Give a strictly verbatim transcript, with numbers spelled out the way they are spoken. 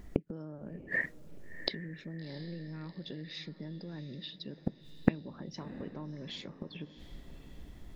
一个，就是说年龄啊，或者是时间段，你是觉得，哎，我很想回到那个时候，就是